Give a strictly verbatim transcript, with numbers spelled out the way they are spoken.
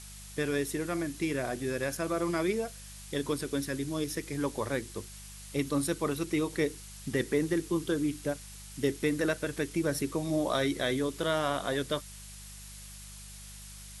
pero decir una mentira ayudaría a salvar una vida, el consecuencialismo dice que es lo correcto. Entonces por eso te digo que depende del punto de vista, depende de la perspectiva, así como hay, hay otra, hay otra